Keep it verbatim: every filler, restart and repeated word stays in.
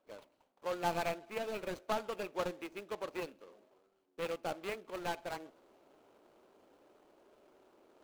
con la garantía del respaldo del cuarenta y cinco por ciento, pero también con la tranquilidad